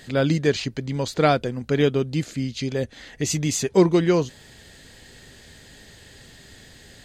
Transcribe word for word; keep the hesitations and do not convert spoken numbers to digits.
la leadership dimostrata in un periodo difficile e si disse orgoglioso